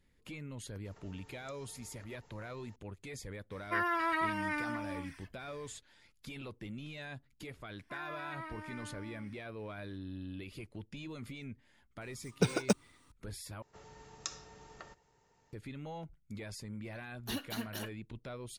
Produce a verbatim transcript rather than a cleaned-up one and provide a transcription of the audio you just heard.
qué no se había publicado, si se había atorado y por qué se había atorado en Cámara de Diputados, quién lo tenía, qué faltaba, por qué no se había enviado al Ejecutivo, en fin, parece que pues se firmó, ya se enviará de Cámara de Diputados